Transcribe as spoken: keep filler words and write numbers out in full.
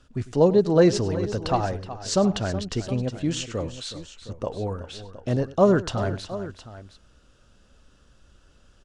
We floated lazily with the tide, sometimes taking a few strokes with the oars, and at other times